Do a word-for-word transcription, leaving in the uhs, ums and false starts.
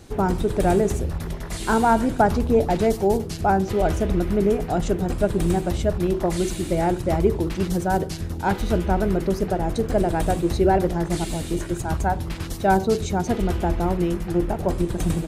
पाँच सौ तिरालीस। आम आदमी पार्टी के अजय को पाँच सौ अड़सठ मत मिले और शिव भाजपा की मीना कश्यप ने कांग्रेस की तैयार प्यारी को तीन हजार आठ सौ संतावन मतों से पराजित कर लगातार दूसरी बार विधानसभा पहुंचे। इसके साथ साथ चार सौ छियासठ मतदाताओं ने नोटा को अपनी पसंद